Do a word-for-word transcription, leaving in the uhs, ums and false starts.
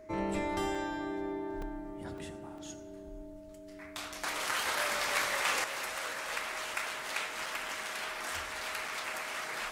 Jak się masz?